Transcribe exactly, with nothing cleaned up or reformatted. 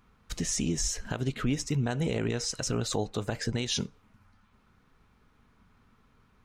of disease have decreased in many areas as a result of vaccination.